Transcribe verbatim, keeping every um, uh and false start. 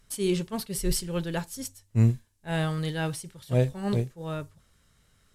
c'est, je pense que c'est aussi le rôle de l'artiste. Mmh. Euh, on est là aussi pour surprendre, ouais, ouais. pour, pour